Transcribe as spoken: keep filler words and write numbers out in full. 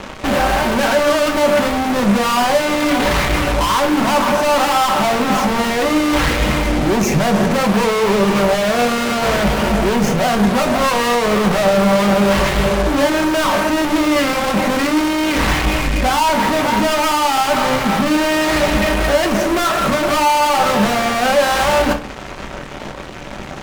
لعيونك النزايد عنها بصراحة يصير يشهد قبورها يشهد قبورها للمعتني وكريم كاتب جوابي فيه اسمع خبرها